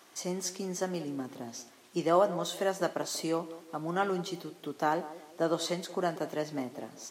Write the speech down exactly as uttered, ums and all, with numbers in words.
cent quinze mil·límetres i deu atmosferes de pressió amb una longitud total de dos-cents quaranta-tres metres.